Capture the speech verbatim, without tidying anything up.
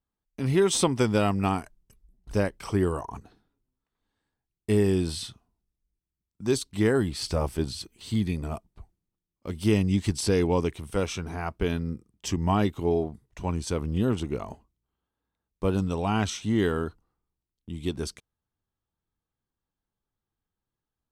And here's something that I'm not that clear on, is this Gary stuff is heating up. Again, you could say, well, the confession happened to Michael twenty-seven years ago. But in the last year, you get this.